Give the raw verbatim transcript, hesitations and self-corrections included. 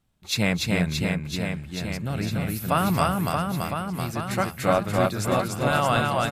Champion, champion, champion. He's not even a farmer. He's a truck driver who just loves plowing.